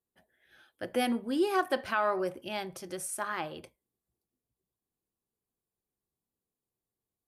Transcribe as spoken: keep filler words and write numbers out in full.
But then we have the power within to decide